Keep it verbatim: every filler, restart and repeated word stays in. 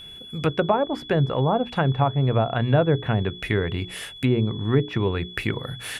But the Bible spends a lot of time talking about another kind of purity, being ritually pure.